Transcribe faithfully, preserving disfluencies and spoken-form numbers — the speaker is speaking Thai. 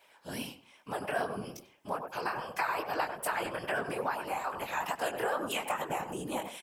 เฮ้ยมันเริ่มหมดพลังกายพลังใจมันเริ่มไม่ไหวแล้วนะคะถ้าเกิดเริ่มมีอาการแบบนี้เนี่ย